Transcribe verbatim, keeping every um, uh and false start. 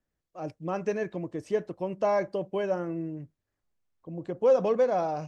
al mantener como que cierto contacto puedan, como que pueda volver a,